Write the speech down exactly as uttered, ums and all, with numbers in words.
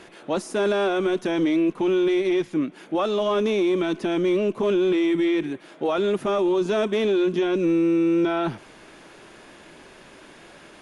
والسلامة من كل إثم والغنيمة من كل بر والفوز بالجنة.